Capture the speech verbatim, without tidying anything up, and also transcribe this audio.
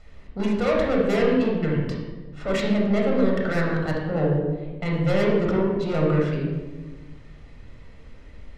We thought her very ignorant, for she had never learned grammar at all, and very little geography.